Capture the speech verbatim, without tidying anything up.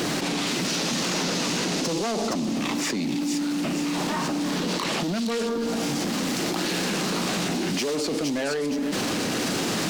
The welcome theme. Remember Joseph and Mary